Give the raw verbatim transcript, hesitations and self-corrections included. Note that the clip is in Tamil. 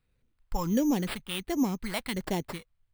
பொண்ணு மனசுக்கேத்த மாப்பிள்ளை கிடைச்சாச்சு.